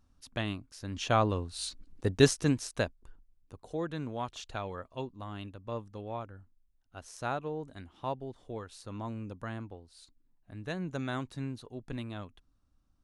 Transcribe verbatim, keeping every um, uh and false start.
banks and shallows, the distant steppe, the cordon watchtower outlined above the water, a saddled and hobbled horse among the brambles, and then the mountains opening out.